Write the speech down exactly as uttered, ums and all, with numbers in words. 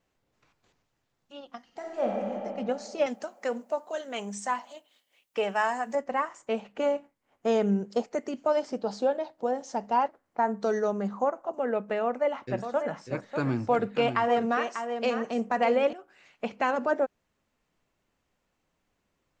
Y a mí también, fíjate que yo siento que un poco el mensaje que va detrás es que em, este tipo de situaciones pueden sacar tanto lo mejor como lo peor de las personas, Exactamente. porque además, en, en paralelo, estaba, bueno,